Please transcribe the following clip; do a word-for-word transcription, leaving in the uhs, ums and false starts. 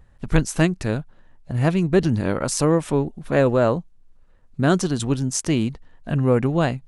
The prince thanked her, and having bidden her a sorrowful farewell, mounted his wooden steed and rode away.